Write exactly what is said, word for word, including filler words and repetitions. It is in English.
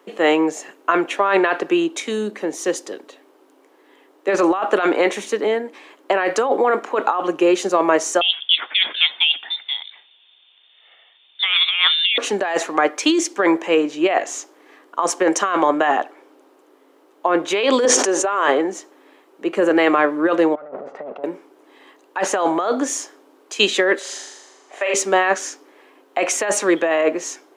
things, I'm trying not to be too consistent. There's a lot that I'm interested in, and I don't want to put obligations on myself. Merchandise for my Teespring page, yes, I'll spend time on that. On J-List Designs, because the name I really wanted was taken, I sell mugs, t-shirts, face masks, accessory bags,